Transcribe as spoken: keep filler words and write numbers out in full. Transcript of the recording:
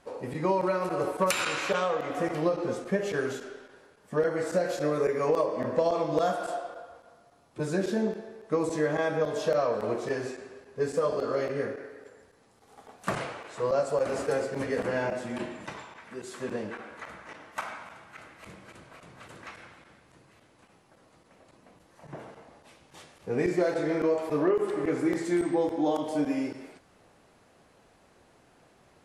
If you go around to the front of the shower, you take a look, there's pictures for every section where they go up. Your bottom left position goes to your handheld shower, which is this outlet right here. So that's why this guy's going to get down to this fitting. And these guys are going to go up to the roof because these two both belong to the